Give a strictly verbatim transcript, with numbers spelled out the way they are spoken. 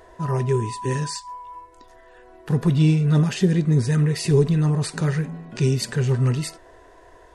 Радіо ес бі ес. Про події на наших рідних землях сьогодні нам розкаже київська журналістка